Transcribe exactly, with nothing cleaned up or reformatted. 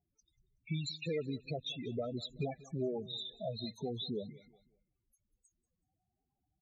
He's terribly touchy about his black wards, as he calls them.